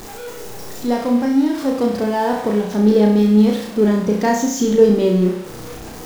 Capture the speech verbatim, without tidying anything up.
La compañía fue controlada por la familia Menier durante casi siglo y medio.